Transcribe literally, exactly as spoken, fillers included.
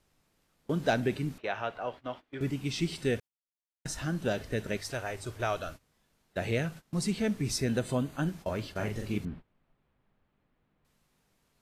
Und dann beginnt Gerhard auch noch über die Geschichte, das Handwerk der Drechslerei zu plaudern. Daher muss ich ein bisschen davon an euch weitergeben.